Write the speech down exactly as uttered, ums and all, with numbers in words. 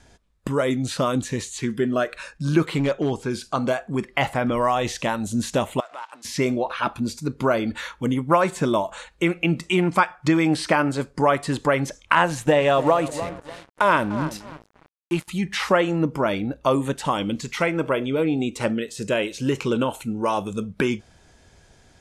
brain scientists who've been like looking at authors under with f M R I scans and stuff like that and seeing what happens to the brain when you write a lot. In in, in fact, doing scans of writers' brains as they are writing. And if you train the brain over time, and to train the brain, you only need ten minutes a day. It's little and often rather than big